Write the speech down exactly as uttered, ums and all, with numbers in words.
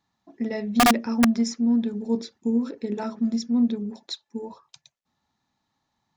La ville-arrondissement de Würzburg est l'arrondissement de Würzburg.